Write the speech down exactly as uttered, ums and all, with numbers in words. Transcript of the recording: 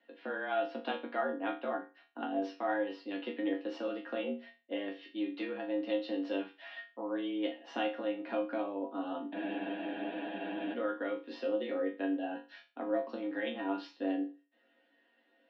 for uh, some type of garden outdoor. Uh, as far as you know, keeping your facility clean. If you do have intentions of recycling cocoa um, or grow facility, or even uh, a real clean greenhouse, then